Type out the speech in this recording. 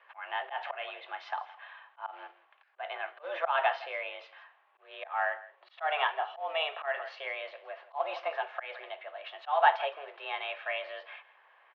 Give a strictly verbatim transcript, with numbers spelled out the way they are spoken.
And that, that's what I use myself. Um, but in our Blues Raga series, we are starting out in the whole main part of the series with all these things on phrase manipulation. It's all about taking the D N A phrases,